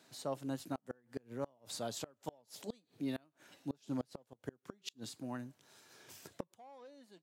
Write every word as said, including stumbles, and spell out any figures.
myself, and that's not very good at all. So I started falling asleep, you know, listening to myself up here preaching this morning. But Paul is a